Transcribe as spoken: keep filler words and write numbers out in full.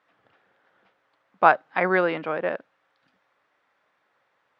But I really enjoyed it.